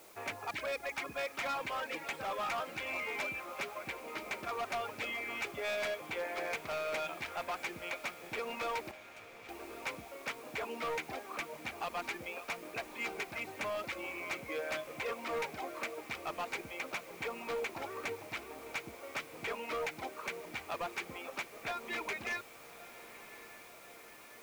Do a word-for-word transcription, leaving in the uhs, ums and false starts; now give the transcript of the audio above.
I pray make you make your money. Sour on me, sour on me, yeah, yeah. Uh, about me, young Mo, young Mo Cook. About me, let's see with this money, yeah. Young Mo Cook. About me, young Mo Cook, young Mo Cook. About me, let's see with this.